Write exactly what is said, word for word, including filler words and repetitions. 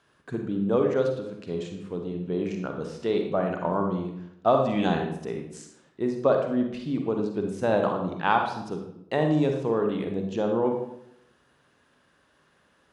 could be no justification for the invasion of a state by an army of the United States is but to repeat what has been said on the absence of any authority in the general